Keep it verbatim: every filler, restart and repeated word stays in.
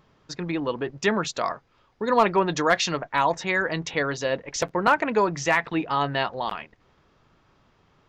is going to be a little bit dimmer star. We're going to want to go in the direction of Altair and Tarazed, except we're not going to go exactly on that line.